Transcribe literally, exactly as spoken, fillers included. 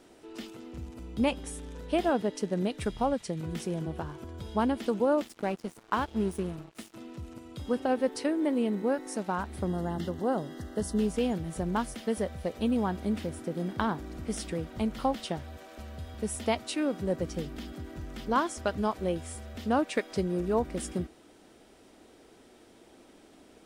Next, head over to the Metropolitan Museum of Art, one of the world's greatest art museums. With over two million works of art from around the world, this museum is a must-visit for anyone interested in art, history, and culture. The Statue of Liberty. Last but not least, no trip to New York is complete